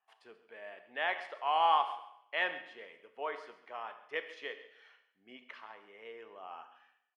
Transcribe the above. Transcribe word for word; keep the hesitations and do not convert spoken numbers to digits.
to bed. Next off, M J, the voice of God, dipshit, Michaela.